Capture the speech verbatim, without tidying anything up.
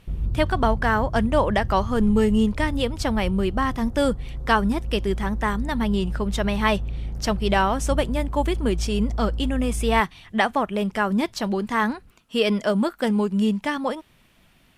Theo các báo cáo, Ấn Độ đã có hơn mười nghìn ca nhiễm trong ngày mười ba tháng tư, cao nhất kể từ tháng tám năm hai nghìn không trăm hai mươi hai. Trong khi đó, số bệnh nhân covid mười chín ở Indonesia đã vọt lên cao nhất trong bốn tháng, hiện ở mức gần một nghìn ca mỗi ngày.